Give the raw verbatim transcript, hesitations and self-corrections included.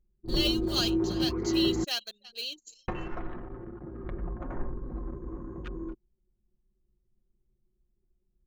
Lay white at T seven, please.